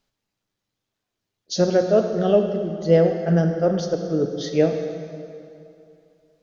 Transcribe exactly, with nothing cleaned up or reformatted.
Sobretot no la utilitzeu en entorns de producció